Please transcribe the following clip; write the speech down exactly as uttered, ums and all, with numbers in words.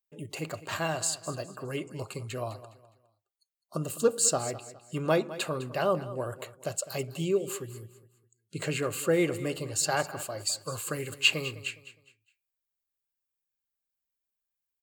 you take a pass on that great-looking job. On the flip side, you might turn down work that's ideal for you because you're afraid of making a sacrifice or afraid of change.